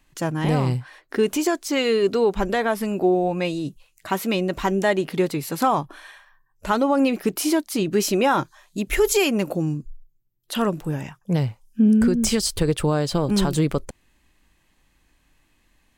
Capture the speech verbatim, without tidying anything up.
잖아요. 네. 그 티셔츠도 반달 가슴곰에 이 가슴에 있는 반달이 그려져 있어서 단호박님이 그 티셔츠 입으시면 이 표지에 있는 곰처럼 보여요. 네, 음. 그 티셔츠 되게 좋아해서 음. 자주 입었다.